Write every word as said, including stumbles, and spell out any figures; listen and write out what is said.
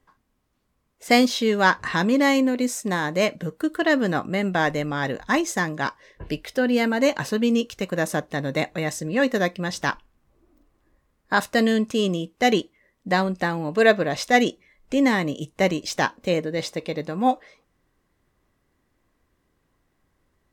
先週ははみらいのリスナーでブッククラブのメンバーでもある愛さんがビクトリアまで遊びに来てくださったのでお休みをいただきました。アフタヌーンティーに行ったり、ダウンタウンをブラブラしたり、ディナーに行ったりした程度でしたけれども、